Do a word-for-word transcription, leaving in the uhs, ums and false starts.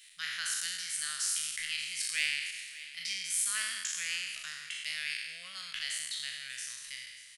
My husband is now sleeping in his grave, and in the silent grave I would bury all unpleasant memories of him.